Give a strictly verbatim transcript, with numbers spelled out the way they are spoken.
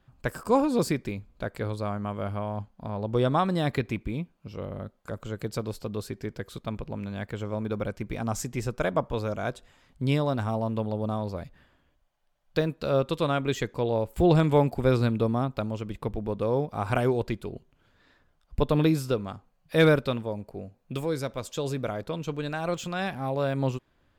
Tak koho zo City takého zaujímavého? Lebo ja mám nejaké tipy, že akože keď sa dostať do City, tak sú tam podľa mňa nejaké že veľmi dobré tipy. A na City sa treba pozerať, nie len Haalandom, lebo naozaj. Ten, toto najbližšie kolo Fulham vonku, West Ham doma, tam môže byť kopu bodov a hrajú o titul. Potom Leeds doma, Everton vonku, dvojzápas Chelsea Brighton, čo bude náročné, ale môžu